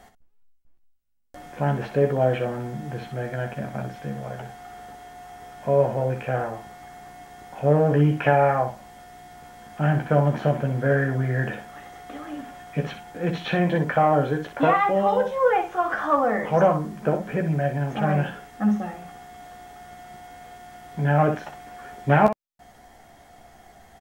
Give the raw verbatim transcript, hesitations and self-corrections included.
Find the stabilizer on this Megan. I can't find the stabilizer. Oh, holy cow. Holy cow. I'm filming something very weird. What is it doing? It's it's changing colors. It's purple. Yeah, I told you I saw colors. Hold on. Don't hit me, Megan. I'm sorry. trying to... I'm sorry. Now it's... Now...